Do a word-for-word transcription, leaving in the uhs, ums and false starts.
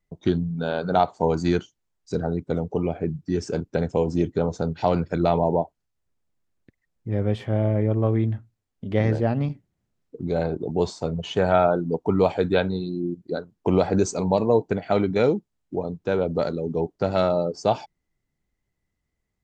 ممكن آه، نلعب فوازير، بس احنا هنتكلم كل واحد يسأل التاني فوازير كده مثلا، نحاول نحلها مع بعض. يا باشا، يلا بينا. جاهز ماشي. يعني. جاهز. بص هنمشيها، لو كل واحد يعني يعني كل واحد يسأل مرة والتاني يحاول يجاوب، وهنتابع بقى لو جاوبتها صح